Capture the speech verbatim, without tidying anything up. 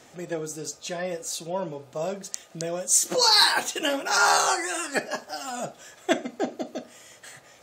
I mean, there was this giant swarm of bugs, and they went splat, and I went, oh!